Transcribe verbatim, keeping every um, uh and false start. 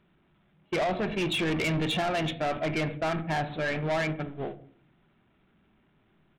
He also featured in the challenge bout against Doncaster in Warrington Wolves.